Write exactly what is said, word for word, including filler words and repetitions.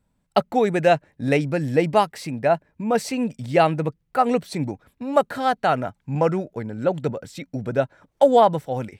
ꯑꯀꯣꯏꯕꯗ ꯂꯩꯕ ꯂꯩꯕꯥꯛꯁꯤꯡꯗ ꯃꯁꯤꯡ ꯌꯥꯝꯗꯕ ꯀꯥꯡꯂꯨꯞꯁꯤꯡꯕꯨ ꯃꯈꯥ ꯇꯥꯅ ꯃꯔꯨ ꯑꯣꯏꯅ ꯂꯧꯗꯕ ꯑꯁꯤ ꯎꯕꯗ ꯑꯋꯥꯕ ꯐꯥꯎꯍꯜꯂꯤ꯫